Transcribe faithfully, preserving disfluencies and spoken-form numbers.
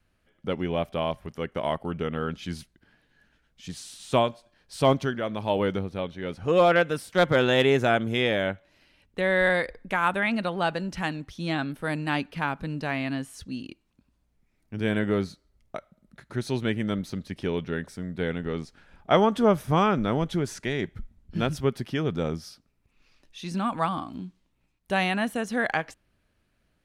that we left off with, like, the awkward dinner, and she's she's sa- sauntering down the hallway of the hotel, and she goes, "Who ordered the stripper, ladies? I'm here." They're gathering at eleven ten p.m. for a nightcap in Diana's suite. And Diana goes, Crystal's making them some tequila drinks, and Diana goes, "I want to have fun. I want to escape." And that's what tequila does. She's not wrong. Diana says her ex